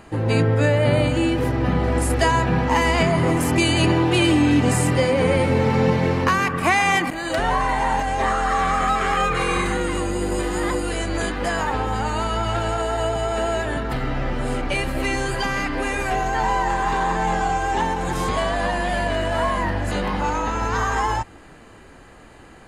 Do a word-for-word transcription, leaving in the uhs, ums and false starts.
Be brave, stop asking me to stay. I can't love you in the dark. It feels like we're oceans apart.